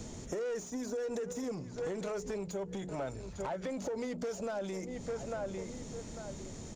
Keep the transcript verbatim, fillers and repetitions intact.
Hey, Sizwe in the team. Interesting topic, man. I think for me personally, personally.